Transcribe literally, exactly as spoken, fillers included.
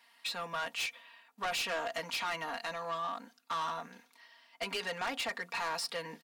so much Russia and China and Iran. Um, and given my checkered past and